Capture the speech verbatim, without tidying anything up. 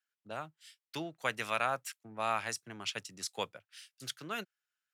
Da? Tu cu adevărat, cumva, hai să spunem așa, te descoperi. Pentru că noi